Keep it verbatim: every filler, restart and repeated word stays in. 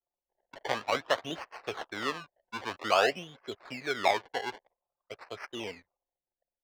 kann einfach nicht verstehen, wieso Glauben für viele leichter ist als Verstehen.